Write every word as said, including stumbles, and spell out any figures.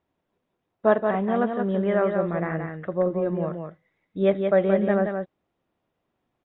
Pertany a la família dels amarants, que vol dir amor, i és parent de les